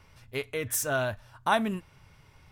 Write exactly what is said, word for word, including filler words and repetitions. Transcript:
It, it's uh, I'm in.